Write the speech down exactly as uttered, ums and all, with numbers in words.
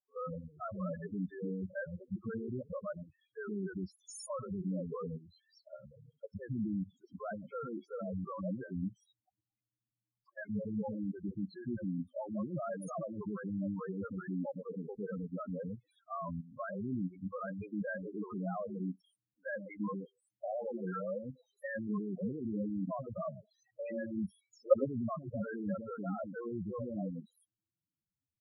I want to do and create it, but like, there is part of the network, attending black church that I've grown up in, and then going to different cities, and on one side, I'm not operating on radio, reading all the people that have done it, um, by any means, but I think that is a reality that we were all aware of, and we were really willing to talk about it. And whether we talk about it or not, there was really